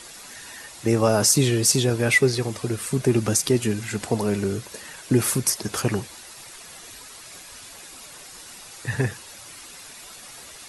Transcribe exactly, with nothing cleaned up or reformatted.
Mais voilà, si je, si j'avais à choisir entre le foot et le basket, je, je prendrais le, le foot de très loin.